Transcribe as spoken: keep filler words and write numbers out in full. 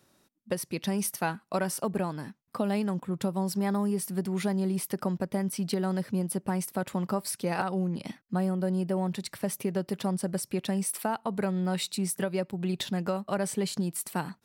bezpieczeństwa oraz obronę. Kolejną kluczową zmianą jest wydłużenie listy kompetencji dzielonych między państwa członkowskie a Unię. Mają do niej dołączyć kwestie dotyczące bezpieczeństwa, obronności, zdrowia publicznego oraz leśnictwa.